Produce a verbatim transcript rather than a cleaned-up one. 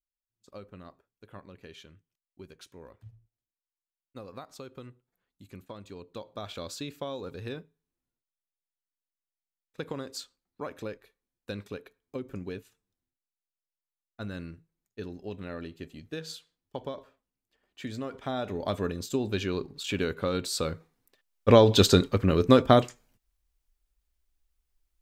Let's open up the current location with Explorer. Now that that's open, you can find your .bashrc file over here. Click on it, right click, then click Open With, and then it'll ordinarily give you this pop-up. Choose Notepad, or I've already installed Visual Studio Code, so but I'll just open it with Notepad.